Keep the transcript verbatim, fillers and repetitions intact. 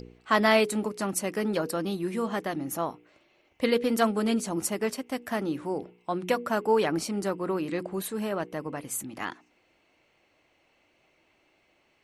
하나의 중국 정책은 여전히 유효하다면서 필리핀 정부는 정책을 채택한 이후 엄격하고 양심적으로 이를 고수해왔다고 말했습니다.